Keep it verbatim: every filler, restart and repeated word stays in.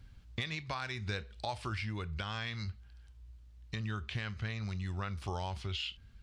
Anybody that offers you a dime in your campaign when you run for office,